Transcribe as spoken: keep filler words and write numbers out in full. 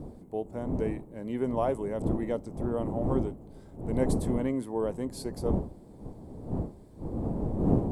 bullpen. They and even Lively, after we got the three-run homer, the the next two innings were, I think, six up.